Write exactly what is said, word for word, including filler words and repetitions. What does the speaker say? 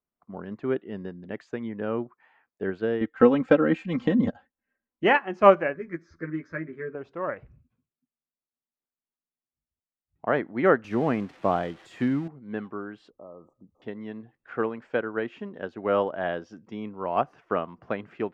more into it, and then the next thing you know, there's a curling federation in Kenya. Yeah, and so I think it's going to be exciting to hear their story. All right, we are joined by two members of the Kenyan Curling Federation, as well as Dean Roth from Plainfield